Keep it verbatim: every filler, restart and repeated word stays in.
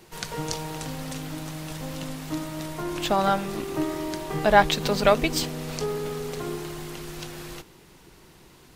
Čo nám radšej to zrobiť?